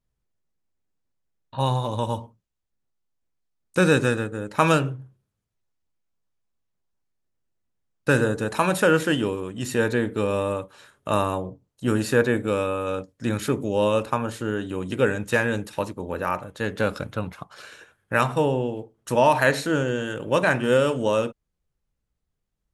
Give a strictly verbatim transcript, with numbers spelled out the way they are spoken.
哦哦哦，对对对对对，他们。对对对，他们确实是有一些这个呃，有一些这个领事国，他们是有一个人兼任好几个国家的，这这很正常。然后主要还是我感觉我